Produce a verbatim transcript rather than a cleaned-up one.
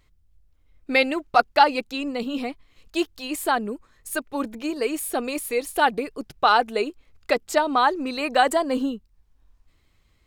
ਮੈਨੂੰ ਪੱਕਾ ਯਕੀਨ ਨਹੀਂ ਹੈ ਕੀ ਕੀ ਸਾਨੂੰ ਸਪੁਰਦਗੀ ਲਈ ਸਮੇਂ ਸਿਰ ਸਾਡੇ ਉਤਪਾਦ ਲਈ ਕੱਚਾ ਮਾਲ ਮਿਲੇਗਾ ਜਾਂ ਨਹੀਂ।